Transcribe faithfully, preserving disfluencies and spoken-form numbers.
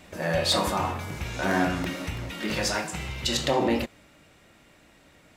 uh, so far, um, because I just don't make